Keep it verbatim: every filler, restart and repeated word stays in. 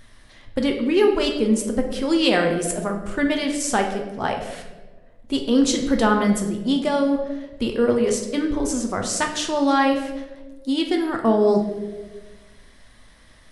But it reawakens the peculiarities of our primitive psychic life. The ancient predominance of the ego, the earliest impulses of our sexual life, even our old